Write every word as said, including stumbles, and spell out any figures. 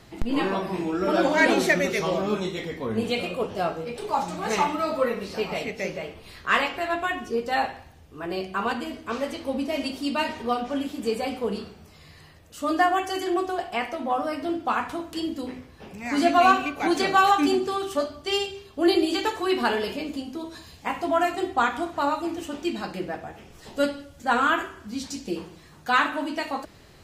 নিজেকে করতে হবে, একটু কষ্ট করে সংগ্রহ করে নিতে হবে। সেটাই সেটাই আর একটা ব্যাপার যেটা মানে আমাদের আমরা যে কবিতা লিখি বা গল্প লিখি যে যাই করি, সন্ধ্যা ভট্টাচার্যের মতো এত বড় একজন পাঠক কিন্তু খুঁজে পাওয়া খুঁজে পাওয়া কিন্তু সত্যি, উনি নিজে তো খুবই ভালো লেখেন, কিন্তু এত বড় একজন পাঠক পাওয়া কিন্তু সত্যি ভাগ্যের ব্যাপার। তো তার দৃষ্টিতে কার কবিতা কত